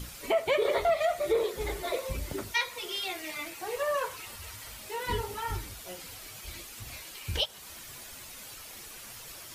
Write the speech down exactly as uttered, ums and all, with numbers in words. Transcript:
Ah, sige yan na. Ano? Kaya ano ka?